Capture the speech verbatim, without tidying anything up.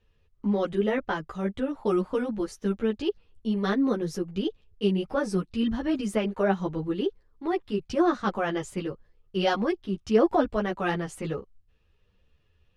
Modular পাকঘৰটোৰ সৰু সৰু বস্তুৰ প্ৰতি ইমান মনোযোগ দি এনেকুৱা জটিলভাৱে ডিজাইন কৰা হ'ব বুলি মই কেতিয়াও আশা কৰা নাছিলোঁ। এয়া মই কেতিয়াও কল্পনা কৰা নাছিলোঁ।